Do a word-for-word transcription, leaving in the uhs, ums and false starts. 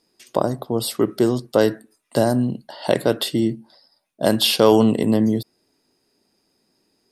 Bike was rebuilt by Dan Haggerty and shown in a museum.